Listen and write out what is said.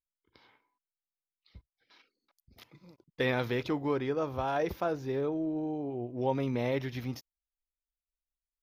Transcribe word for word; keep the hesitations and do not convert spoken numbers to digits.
Tem a ver que o gorila vai fazer o, o homem médio de vinte